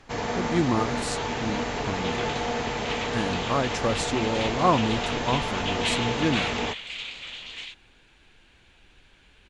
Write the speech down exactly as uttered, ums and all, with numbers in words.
But you must be hungry, and I trust you will allow me to offer you some dinner.